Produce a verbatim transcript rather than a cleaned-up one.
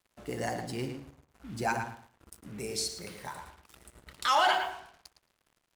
quedar ya despejado. Ahora,